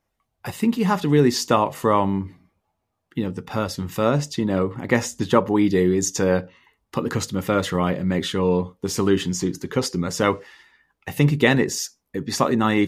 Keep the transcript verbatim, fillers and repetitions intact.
I think you have to really start from, you know, the person first. You know, I guess the job we do is to put the customer first, right, and make sure the solution suits the customer. So I think, again, it's it'd be slightly naive